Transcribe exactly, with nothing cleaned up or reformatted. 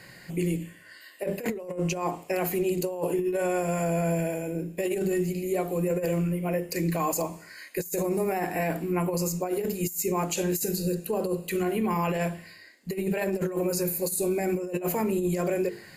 e per loro già era finito il, eh, il periodo idilliaco di avere un animaletto in casa, che secondo me è una cosa sbagliatissima, cioè nel senso, se tu adotti un animale devi prenderlo come se fosse un membro della famiglia, prendere